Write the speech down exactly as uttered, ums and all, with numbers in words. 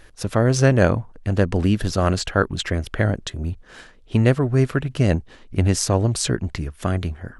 So far as I know, and I believe his honest heart was transparent to me, he never wavered again in his solemn certainty of finding her.